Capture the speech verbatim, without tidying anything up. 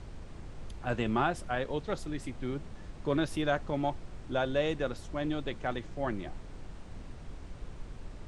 Además, hay otra solicitud conocida como la Ley del Sueño de California.